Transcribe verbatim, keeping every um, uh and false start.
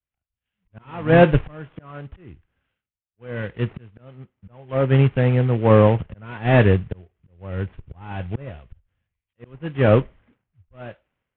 Now, I read the First John two, where it says, don't, don't love anything in the world, and I added the, the words wide web. It was a joke, but